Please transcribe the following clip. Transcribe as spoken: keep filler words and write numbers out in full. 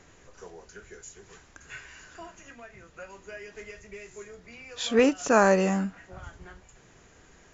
Швейцария